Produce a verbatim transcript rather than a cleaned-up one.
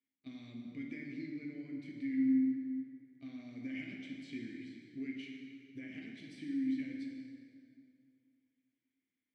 Um, but then he went on to do uh, the Hatchet series, which the Hatchet series has